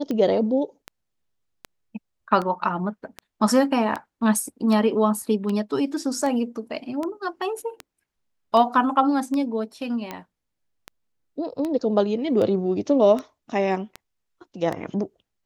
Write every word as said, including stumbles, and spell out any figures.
tiga ribu. Kagok amat. Maksudnya kayak ngasih nyari uang seribunya tuh itu susah gitu kayak. Ya, lu ngapain sih? Oh, karena kamu ngasihnya goceng ya? Mm-mm, dikembaliinnya dua ribu gitu loh. Kayak tiga ribu.